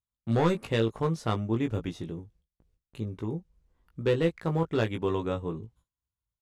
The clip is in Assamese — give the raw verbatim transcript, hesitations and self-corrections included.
মই খেলখন চাম বুলি ভাবিছিলোঁ, কিন্তু বেলেগ কামত লাগিব লগা হ'ল।